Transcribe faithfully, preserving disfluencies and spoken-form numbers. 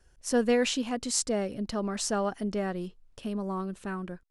So there she had to stay until Marcella and Daddy came along and found her.